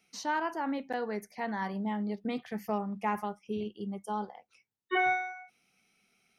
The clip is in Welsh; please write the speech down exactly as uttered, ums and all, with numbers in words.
Siarad am ei bywyd cynnar i mewn i'r meicroffon gafodd hi ei Nadolig.